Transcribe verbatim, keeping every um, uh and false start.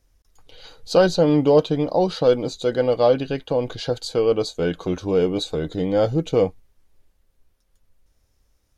Seit seinem dortigen Ausscheiden ist er Generaldirektor und Geschäftsführer des Weltkulturerbes Völklinger Hütte.